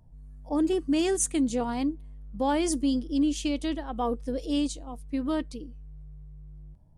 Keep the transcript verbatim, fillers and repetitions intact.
Only males can join, boys being initiated about the age of puberty.